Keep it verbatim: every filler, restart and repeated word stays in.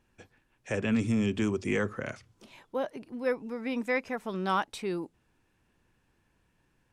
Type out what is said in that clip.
had anything to do with the aircraft. Well, we're we're being very careful not to